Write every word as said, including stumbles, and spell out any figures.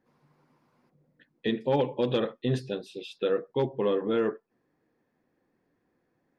In all other instances the copular verb